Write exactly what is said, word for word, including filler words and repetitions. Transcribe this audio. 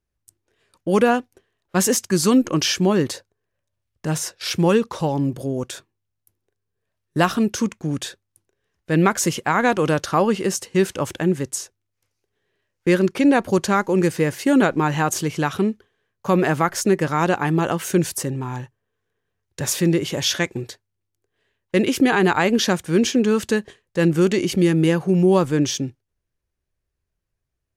Oder was ist gesund und schmollt? Das Schmollkornbrot. Lachen tut gut. Wenn Max sich ärgert oder traurig ist, hilft oft ein Witz. Während Kinder pro Tag ungefähr vierhundert Mal herzlich lachen, kommen Erwachsene gerade einmal auf fünfzehn Mal. Das finde ich erschreckend. Wenn ich mir eine Eigenschaft wünschen dürfte, dann würde ich mir mehr Humor wünschen.